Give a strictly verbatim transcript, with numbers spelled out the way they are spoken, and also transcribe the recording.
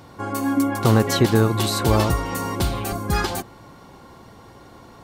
dans la tiédeur du soir.